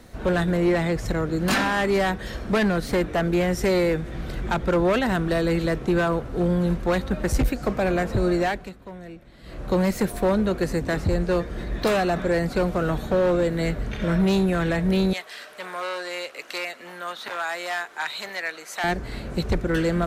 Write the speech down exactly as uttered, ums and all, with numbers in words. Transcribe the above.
Con las medidas extraordinarias, bueno, se, también se aprobó la Asamblea Legislativa un impuesto específico para la seguridad, que es con el con ese fondo que se está haciendo toda la prevención con los jóvenes, los niños, las niñas, de modo de que no se vaya a generalizar este problema.